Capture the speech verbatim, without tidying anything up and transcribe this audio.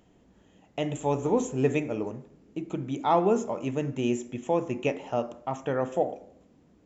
And for those living alone it could be hours or even days before they get help after a fall